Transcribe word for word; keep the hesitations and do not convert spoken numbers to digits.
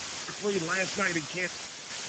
free last night in Kansas.